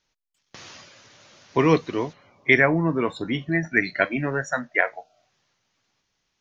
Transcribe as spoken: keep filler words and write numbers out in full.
Por otro, era uno de los orígenes del Camino de Santiago.